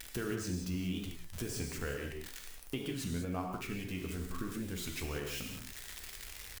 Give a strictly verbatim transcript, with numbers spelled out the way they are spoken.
There is indeed this in trade. It gives women an opportunity of improving their situation.